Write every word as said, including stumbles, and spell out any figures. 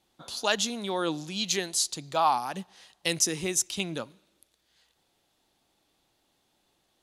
pledging your allegiance to God and to his kingdom.